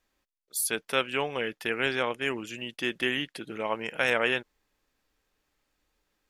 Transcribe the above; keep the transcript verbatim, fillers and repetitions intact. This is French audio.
Cet avion a été réservé aux unités d'élite de l'armée aérienne.